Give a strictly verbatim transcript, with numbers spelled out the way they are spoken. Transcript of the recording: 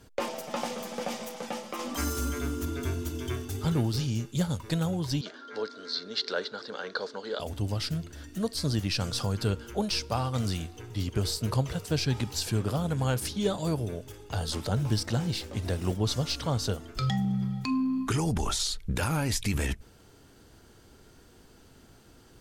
Hallo Sie, ja, genau Sie. Wollten Sie nicht gleich nach dem Einkauf noch Ihr Auto waschen? Nutzen Sie die Chance heute und sparen Sie. Die Bürstenkomplettwäsche gibt's für gerade mal vier Euro. Also dann bis gleich in der Globus Waschstraße. Globus, da ist die Welt.